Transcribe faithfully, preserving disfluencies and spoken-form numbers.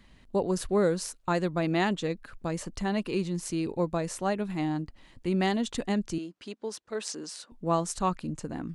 What was worse, either by magic, by satanic agency, or by sleight of hand, they managed to empty people's purses whilst talking to them.